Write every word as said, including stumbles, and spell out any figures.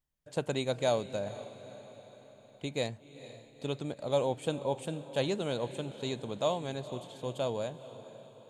अच्छा तरीका क्या होता है। ठीक है। चलो तुम्हें अगर ऑप्शन ऑप्शन चाहिए, तुम्हें ऑप्शन चाहिए तो बताओ, मैंने सोच सोचा हुआ है।